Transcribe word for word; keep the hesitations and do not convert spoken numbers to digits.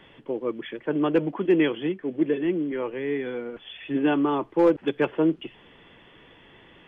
pour euh, Boucherville. Ça demandait beaucoup d'énergie, qu'au bout de la ligne, il n'y aurait euh, suffisamment pas de personnes qui